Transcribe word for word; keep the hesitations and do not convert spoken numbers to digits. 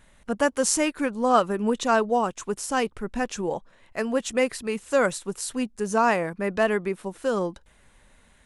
but that the sacred love in which I watch with sight perpetual, and which makes me thirst with sweet desire, may better be fulfilled.